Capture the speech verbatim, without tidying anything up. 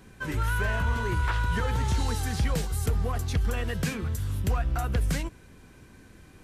Big family, you're the choice is yours. So what you plan to do? What other things?